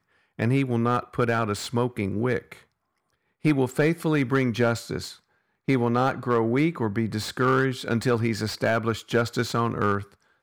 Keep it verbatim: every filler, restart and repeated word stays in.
and he will not put out a smoking wick. He will faithfully bring justice. He will not grow weak or be discouraged until he's established justice on earth